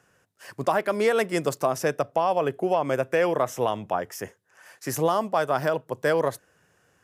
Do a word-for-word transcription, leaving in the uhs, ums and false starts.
Mutta aika mielenkiintoista on se, että Paavali kuvaa meitä teuraslampaiksi. Siis lampaita on helppo teurastaa.